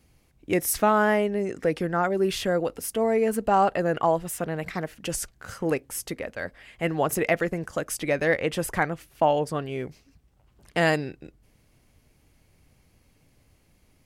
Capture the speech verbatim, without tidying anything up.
it's fine, like you're not really sure what the story is about, and then all of a sudden it kind of just clicks together. And once it, everything clicks together, it just kind of falls on you. And